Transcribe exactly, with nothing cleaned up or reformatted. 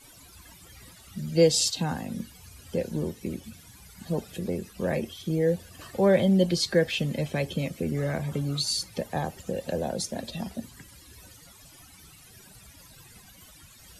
this time that will be hopefully right here, or in the description if I can't figure out how to use the app that allows that to happen.